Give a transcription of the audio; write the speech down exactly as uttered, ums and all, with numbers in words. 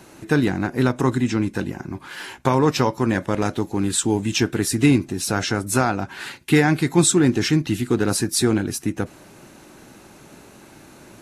italiana e la Pro Grigioni Italiano. Paolo Ciocco ne ha parlato con il suo vicepresidente Sasha Zala, che è anche consulente scientifico della sezione allestita